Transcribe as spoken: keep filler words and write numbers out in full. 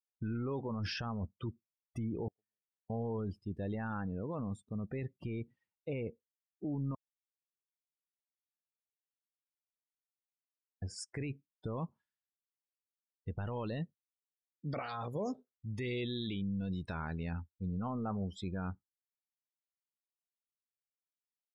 lo conosciamo tutti, o molti italiani lo conoscono, perché è un scritto le parole bravo dell'inno d'Italia, quindi non la musica.